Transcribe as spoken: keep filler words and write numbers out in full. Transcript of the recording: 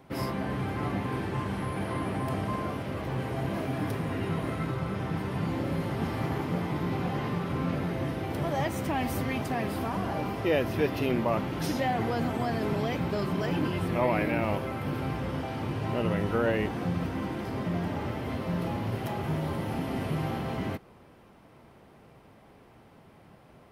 Times three times five. Yeah, it's fifteen bucks. Too bad it wasn't one of them la those ladies. Oh, I know. That would have been great.